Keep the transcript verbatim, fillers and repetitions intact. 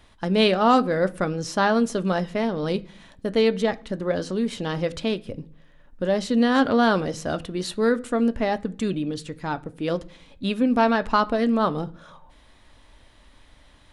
I may augur from the silence of my family that they object to the resolution I have taken, but I should not allow myself to be swerved from the path of duty, Mister Copperfield, even by my papa and mamma,